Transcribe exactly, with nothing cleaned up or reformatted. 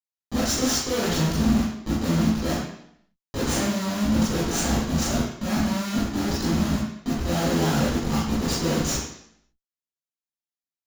What's the spirit of them? That someone is very beside himself, not knowing what he was doing, but allowed it to pop into space.